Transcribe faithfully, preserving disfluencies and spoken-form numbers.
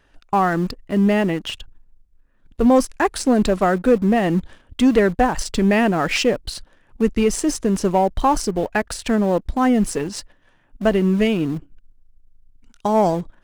armed, and managed. The most excellent of our good men do their best to man our ships, with the assistance of all possible external appliances, but in vain. All,